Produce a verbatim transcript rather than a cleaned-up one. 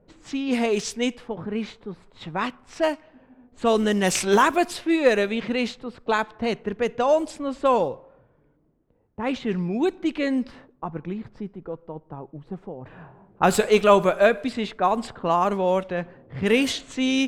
Sie heisst nicht von Christus zu schwätzen, sondern ein Leben zu führen, wie Christus gelebt hat. Er betont es noch so. Das ist ermutigend, aber gleichzeitig auch total herausfordernd. Also ich glaube, etwas ist ganz klar geworden. Christ sein